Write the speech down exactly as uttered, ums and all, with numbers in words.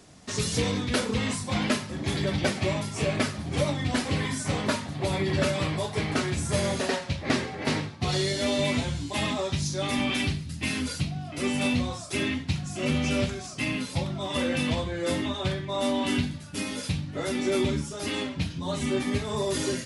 Listen, must have music.